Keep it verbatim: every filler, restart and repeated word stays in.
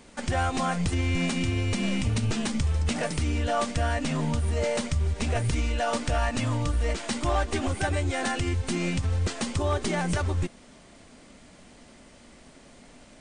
Jamati Ikasila ukani uze Ikasila ukani uze Koti musame nyanaliti Koti azabu